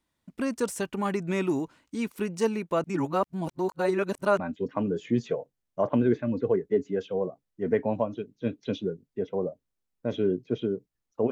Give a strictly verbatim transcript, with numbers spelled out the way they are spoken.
temperature set ಮಾಡಿದ್ಮೇಲೂ ಈ ಫ್ರಿಜ್ಜಲ್ಲಿ ಪಾತಿ ರೋಗ ಮತ್ತು ಕಾಯಿಲೆಗಳ ಹತ್ರ 满足他们的需求，然后他们这个项目最后也被接收了，也被官方正正正式的接收了。但是就是